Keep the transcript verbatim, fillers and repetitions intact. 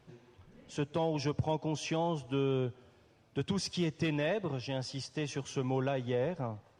Ce temps où je prends conscience de, de tout ce qui est ténèbres, j'ai insisté sur ce mot-là hier,